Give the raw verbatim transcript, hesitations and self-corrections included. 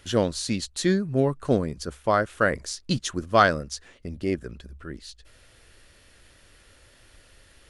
Jean seized two more coins of five francs, each with violence, and gave them to the priest.